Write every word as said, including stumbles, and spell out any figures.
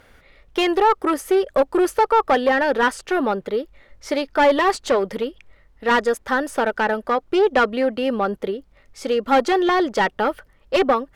କେନ୍ଦ୍ର କୃଷି ଓ କୃଷକ କଲ୍ୟାଣ ରାଷ୍ଟ୍ରମନ୍ତ୍ରୀ ଶ୍ରୀ କୈଲାଶ ଚୌଧୁରୀ, ରାଜସ୍ଥାନ ସରକାରଙ୍କ ପି ଡବ୍ଲ୍ୟୁ ଡି ମନ୍ତ୍ରୀ ଶ୍ରୀ ଭଜନଲାଲ ଜାଟଭ ଏବଂ